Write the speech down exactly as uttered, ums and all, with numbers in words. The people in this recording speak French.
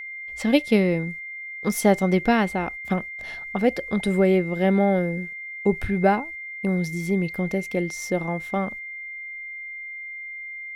C'est vrai que on s'y attendait pas à ça. Enfin, en fait, on te voyait vraiment euh, au plus bas et on se disait mais quand est-ce qu'elle sera enfin